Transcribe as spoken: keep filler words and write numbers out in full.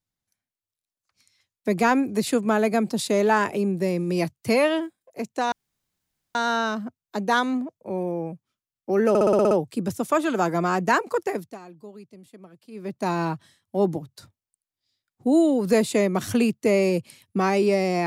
וגם, זה שוב מעלה גם את השאלה, אם זה מייתר את האדם או, או לא, כי בסופו של דבר גם האדם כותב את האלגוריתם שמרכיב את הרובוט. הוא זה שמחליט מהי